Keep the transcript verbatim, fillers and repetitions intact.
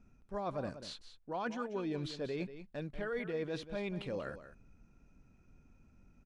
Providence, Roger Williams City, and Perry Davis Painkiller.